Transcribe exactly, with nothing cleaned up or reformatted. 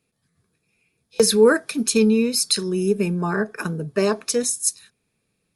His work continues to leave a mark on the Baptists'